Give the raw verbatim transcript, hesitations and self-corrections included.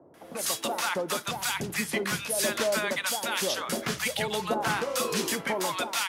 The fact, but the fact is you couldn't sell a burger in a fat shop. Think you all of that, though, you'll be on the back.